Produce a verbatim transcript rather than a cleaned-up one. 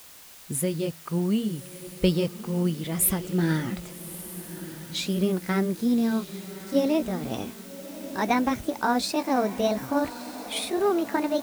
ز یک گویی به یک گوی رسد مرد. شیرین غمگینه و گله داره. آدم وقتی عاشقه و دلخور شروع میکنه به